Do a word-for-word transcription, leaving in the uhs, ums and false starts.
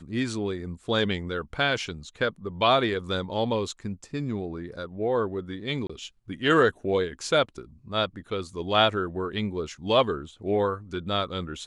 easily inflaming their passions, kept the body of them almost continually at war with the English, the Iroquois excepted, not because the latter were English lovers or did not understand